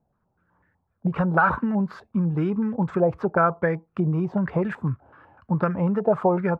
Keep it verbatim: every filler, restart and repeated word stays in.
Wie kann Lachen uns im Leben und vielleicht sogar bei Genesung helfen? Und am Ende der Folge hat